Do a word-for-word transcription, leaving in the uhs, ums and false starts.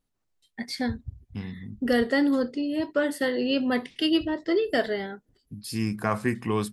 अच्छा। हम्म। गर्दन होती है पर सर, ये मटके की बात तो नहीं कर रहे हैं आप? जी काफी क्लोज